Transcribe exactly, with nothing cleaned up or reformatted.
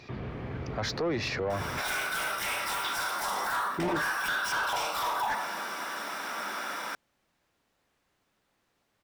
А что еще?